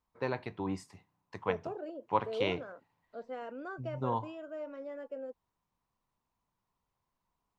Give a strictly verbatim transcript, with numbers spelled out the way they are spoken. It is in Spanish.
de la que tuviste, te Me cuento. corrí, de Porque una. O sea, no, que a no, partir de mañana que no